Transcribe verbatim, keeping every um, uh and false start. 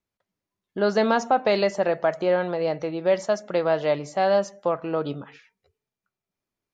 Los demás papeles se repartieron mediante diversas pruebas realizadas por Lorimar.